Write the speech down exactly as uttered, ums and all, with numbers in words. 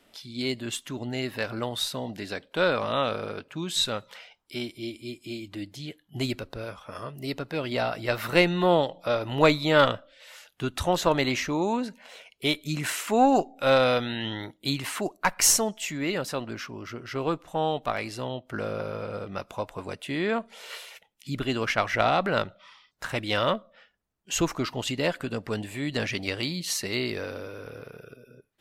qui est de se tourner vers l'ensemble des acteurs, hein, euh, tous, et, et, et, et de dire n'ayez pas peur, hein, n'ayez pas peur, il y a, il y a vraiment euh, moyen de transformer les choses, et il faut, euh, et il faut accentuer un certain nombre de choses. Je, je reprends par exemple euh, ma propre voiture, hybride rechargeable, très bien, sauf que je considère que d'un point de vue d'ingénierie, c'est... Euh,